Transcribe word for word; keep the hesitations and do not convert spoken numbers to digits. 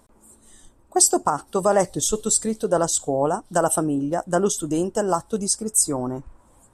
Questo patto va letto e sottoscritto dalla scuola, dalla famiglia, dallo studente all'atto di iscrizione.